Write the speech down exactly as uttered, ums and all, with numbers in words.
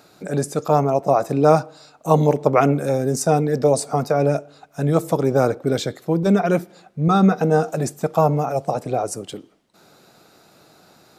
الاستقامة على طاعة الله أمر طبعا الإنسان يدعو الله سبحانه وتعالى أن يوفق لذلك بلا شك. فودنا نعرف ما معنى الاستقامة على طاعة الله عز وجل.